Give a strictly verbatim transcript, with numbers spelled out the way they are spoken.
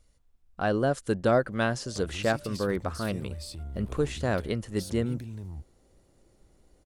I left the dark masses of Shaphambury behind me and pushed out into the dim